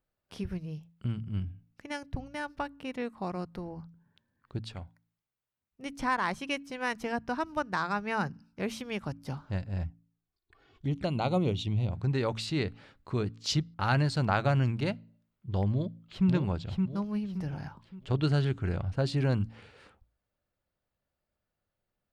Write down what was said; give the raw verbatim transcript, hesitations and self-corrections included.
기분이. 음, 음. 그냥 동네 한 바퀴를 걸어도. 그렇죠. 근데 잘 아시겠지만 제가 또 한 번 나가면 열심히 걷죠. 예, 예. 일단 나가면 열심히 해요. 근데 역시 그 집 안에서 나가는 게 너무 힘든 거죠. 힘, 너무 힘들어요. 저도 사실 그래요. 사실은